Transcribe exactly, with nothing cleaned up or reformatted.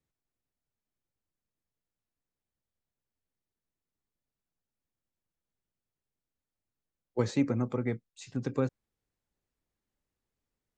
Pues sí, pues no, porque si tú te puedes